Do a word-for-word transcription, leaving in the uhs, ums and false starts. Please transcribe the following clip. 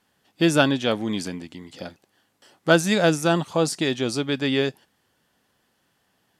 یه زن جوونی زندگی میکرد. وزیر از زن خواست که اجازه بده یه